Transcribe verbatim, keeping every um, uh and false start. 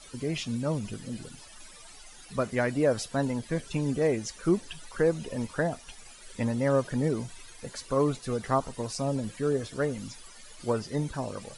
obligation known to England. But the idea of spending fifteen days cooped, cribbed, and cramped in a narrow canoe, exposed to a tropical sun and furious rains, was intolerable.